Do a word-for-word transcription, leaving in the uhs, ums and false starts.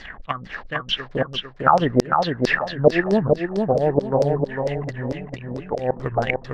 on steps of the